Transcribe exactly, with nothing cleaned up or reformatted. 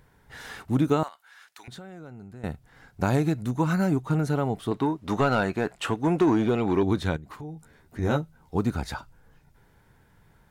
우리가 동창회 갔는데 나에게 누구 하나 욕하는 사람 없어도 누가 나에게 조금도 의견을 물어보지 않고 그냥 어디 가자.